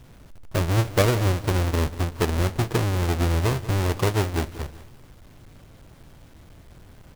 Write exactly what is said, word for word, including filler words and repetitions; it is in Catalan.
Algunos pares mantienen relación informática en el ordenador con la clave oculta.